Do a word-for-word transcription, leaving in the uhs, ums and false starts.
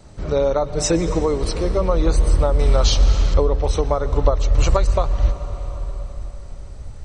radny Sejmiku Wojewódzkiego, no i jest z nami nasz europoseł Marek Gróbarczyk. Proszę Państwa,